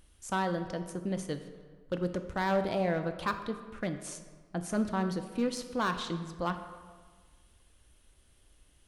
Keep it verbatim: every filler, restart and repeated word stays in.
silent and submissive, but with the proud air of a captive prince, and sometimes a fierce flash in his black